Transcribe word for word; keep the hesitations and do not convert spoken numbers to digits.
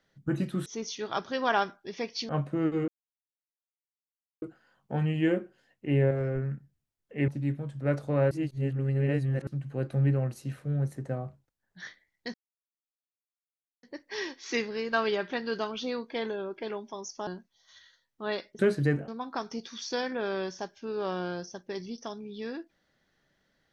Petit tout c'est sûr. Après, voilà, effectivement. un peu ennuyeux et, euh, et typiquement tu peux pas trop réagir si de l'eau minérale d'une façon tu pourrais tomber dans le siphon, et cetera. C'est vrai, non, mais il y a plein de dangers auxquels, euh, auxquels on pense pas. Ouais, Ça, c'est peut-être vraiment quand t'es tout seul, euh, ça peut, euh, ça peut être vite ennuyeux.